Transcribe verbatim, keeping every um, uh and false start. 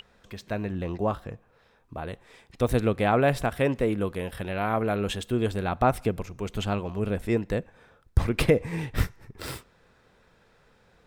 que está en el lenguaje, ¿vale? Entonces lo que habla esta gente y lo que en general hablan los estudios de la paz, que por supuesto es algo muy reciente, porque